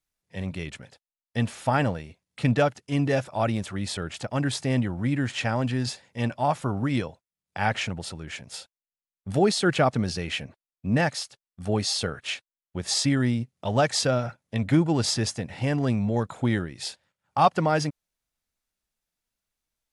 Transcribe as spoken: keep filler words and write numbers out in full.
and engagement. And finally, conduct in-depth audience research to understand your readers' challenges and offer real, actionable solutions. Voice search optimization. Next, voice search. With Siri, Alexa, and Google Assistant handling more queries, optimizing